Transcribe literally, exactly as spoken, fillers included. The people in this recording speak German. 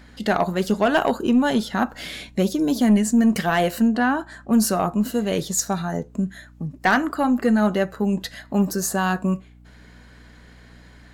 da auch, welche Rolle auch immer ich habe, welche Mechanismen greifen da und sorgen für welches Verhalten. Und dann kommt genau der Punkt, um zu sagen,